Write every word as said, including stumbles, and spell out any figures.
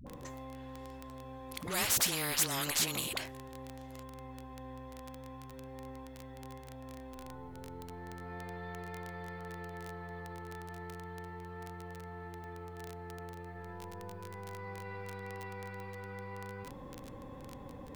Rest here as long as you need.